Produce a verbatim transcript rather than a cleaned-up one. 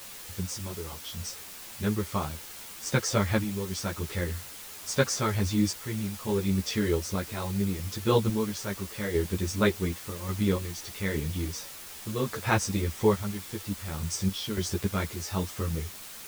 and some other options. Number five. Stuxar Heavy Motorcycle Carrier. Stuxar has used premium quality materials like aluminium to build a motorcycle carrier that is lightweight for R V owners to carry and use. The load capacity of four hundred fifty pounds ensures that the bike is held firmly.